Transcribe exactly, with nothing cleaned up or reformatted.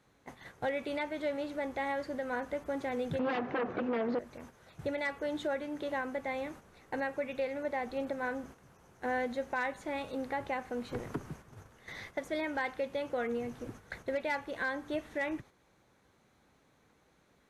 और रेटिना पे जो इमेज बनता है उसको दिमाग तक पहुंचाने के लिए आपके ऑप्टिक नर्व्स होते हैं। ये मैंने आपको इन शॉर्ट इनके काम बताए हैं। अब मैं आपको डिटेल में बताती हूँ इन तमाम जो पार्ट्स हैं इनका क्या फंक्शन है। सबसे पहले हम बात करते हैं कॉर्निया की। तो बेटे आपकी आँख के फ्रंट